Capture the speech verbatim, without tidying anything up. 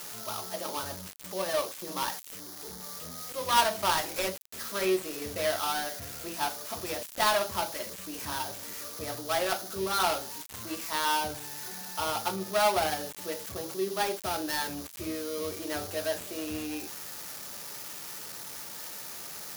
well, I don't want to spoil too much. It's a lot of fun. It's crazy. There are, we have, we have shadow puppets, we have, we have light up gloves, we have uh, umbrellas with twinkly lights on them to, you know, give us the